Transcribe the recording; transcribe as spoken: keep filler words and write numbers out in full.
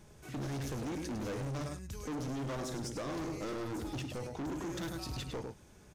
Ich bin eigentlich verliebt in Reichenbach. Irgendwie war es ganz klar, äh, ich brauche Kundenkontakt, ich brauche